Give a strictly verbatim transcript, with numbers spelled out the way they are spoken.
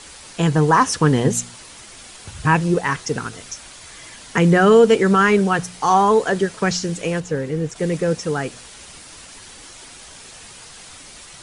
And the last one is, have you acted on it? I know that your mind wants all of your questions answered, and it's going to go to like